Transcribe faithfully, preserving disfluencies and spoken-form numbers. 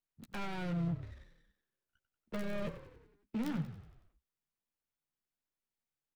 Um, but yeah.